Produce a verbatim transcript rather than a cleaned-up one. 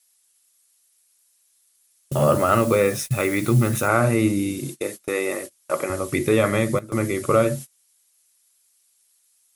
No, hermano, pues ahí vi tus mensajes y este, apenas los vi te llamé, cuéntame qué hay por ahí.